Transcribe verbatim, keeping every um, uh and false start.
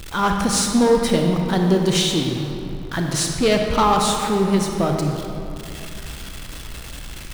Arthur smote him under the shield, and the spear passed through his body.